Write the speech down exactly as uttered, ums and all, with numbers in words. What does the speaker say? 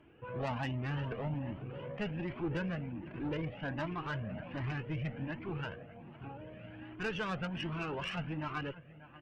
وعينا الأم تذرف دما ليس دمعا فهذه ابنتها. رجع زوجها وحزن على